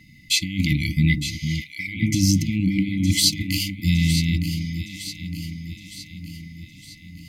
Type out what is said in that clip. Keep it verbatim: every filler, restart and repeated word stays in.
şeye geliyor. Hani böyle diziden böyle yüksek e,